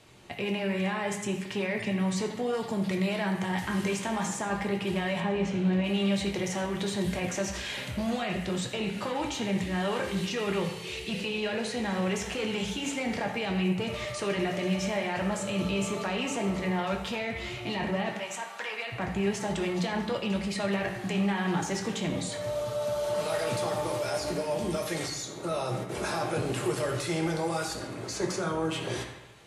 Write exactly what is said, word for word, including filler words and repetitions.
N B A, Steve Kerr, que no se pudo contener ante, ante esta masacre que ya deja diecinueve niños y tres adultos en Texas muertos. El coach, el entrenador, lloró y pidió a los senadores que legislen rápidamente sobre la tenencia de armas en ese país. El entrenador Kerr, en la rueda de prensa previa al partido, estalló en llanto y no quiso hablar de nada más. Escuchemos. Nothing's uh, happened with our team in the last six hours.